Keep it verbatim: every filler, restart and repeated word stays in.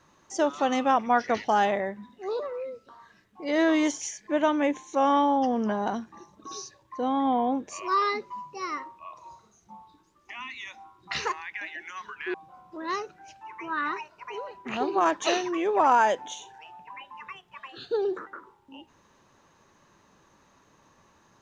So funny about Markiplier. Ew, you spit on my phone. Don't. What's that? Got you. I got your number now. What? What? I'm watching. You watch.